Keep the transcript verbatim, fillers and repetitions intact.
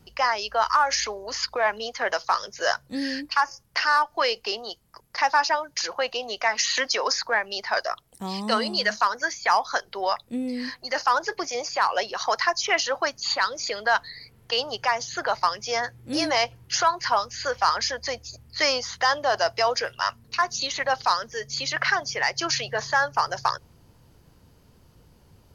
盖一个二十五 square meter 的房子，嗯，他他会给你开发商只会给你盖十九 square meter 的，哦，等于你的房子小很多。嗯，你的房子不仅小了以后，他确实会强行的给你盖四个房间，嗯，因为双层四房是最最 standard 的标准嘛。它其实的房子其实看起来就是一个三房的房子。